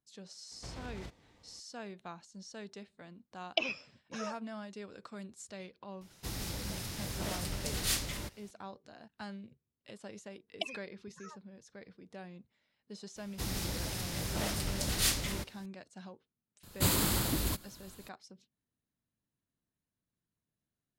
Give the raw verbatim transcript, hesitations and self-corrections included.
just so, so vast and so different that you have no idea what the current state of is out there. And it's like you say, it's great if we see something, it's great if we don't. There's just so many things that we can get to help fill, I suppose, the gaps of